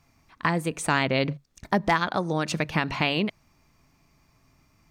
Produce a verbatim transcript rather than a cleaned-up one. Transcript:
as excited about a launch of a campaign